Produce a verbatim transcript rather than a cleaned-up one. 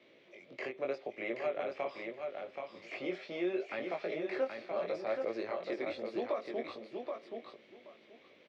kriegt man das Problem halt einfach, Problem halt einfach viel, viel einfacher in den Griff. Das heißt also, ihr habt hier wirklich einen super Zug, super Zug.